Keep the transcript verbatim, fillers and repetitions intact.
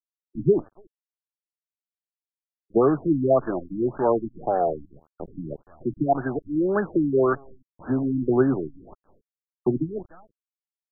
Yes. Those who love him, those who are the called. This promise is only for genuine believers. But